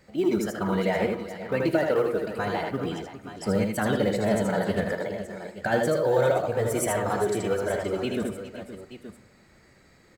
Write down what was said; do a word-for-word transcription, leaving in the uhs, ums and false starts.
तीन दिवसात कमवलेले आहेत twenty five crore fifty five lakh rupees. सो हे चांगलं कलेक्शन आहे असं म्हणायला काही हरकत नाही. कालचं ओव्हरऑल ऑक्युपन्सी सॅम बहादूरची दिवसभरातली होती फिफ्टी.